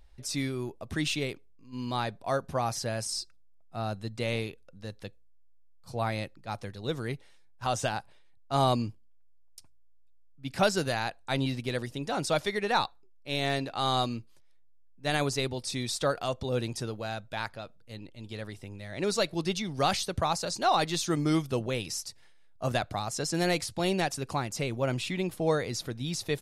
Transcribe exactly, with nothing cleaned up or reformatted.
to appreciate my art process uh, the day that the client got their delivery. How's that? Um, because of that, I needed to get everything done. So I figured it out. And um, then I was able to start uploading to the web, back up, and, and get everything there. And it was like, well, did you rush the process? No, I just removed the waste of that process. And then I explained that to the clients. Hey, what I'm shooting for is for these